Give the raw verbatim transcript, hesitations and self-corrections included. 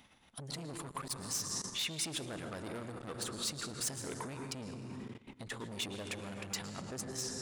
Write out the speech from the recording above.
On the day before Christmas, she received a letter by the early post which seemed to upset her a great deal, and told me she would have to run out of town on business.